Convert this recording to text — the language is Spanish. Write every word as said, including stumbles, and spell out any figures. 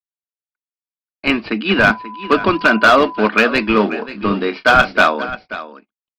Enseguida fue contratado por Rede Globo, donde está hasta hoy.